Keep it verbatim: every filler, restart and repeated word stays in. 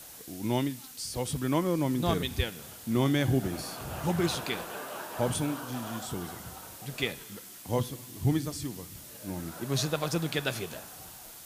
O nome, só o sobrenome ou o nome inteiro? Nome inteiro. Nome é Rubens. Rubens o quê? Robson de, de Souza. Do quê? Robson, Rubens da Silva, nome. E você tá fazendo o que da vida?